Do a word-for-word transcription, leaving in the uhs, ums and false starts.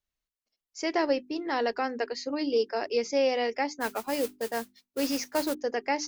Seda võib pinnale kanda kas rulliga ja seejärel käsnaga hajutada või siis kasutada käsna